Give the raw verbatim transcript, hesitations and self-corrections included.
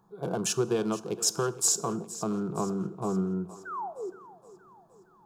I'm sure they're not experts on on on on